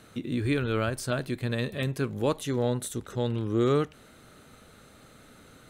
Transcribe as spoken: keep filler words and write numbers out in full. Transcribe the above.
You here on the right side, you can enter what you want to convert